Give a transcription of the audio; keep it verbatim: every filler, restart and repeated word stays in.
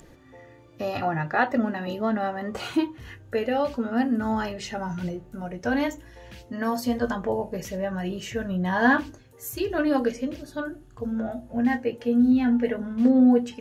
Eh, bueno, acá tengo un amigo nuevamente, pero como ven no hay ya más moretones. No siento tampoco que se vea amarillo ni nada. Sí, lo único que siento son como una pequeña, pero muy chiquita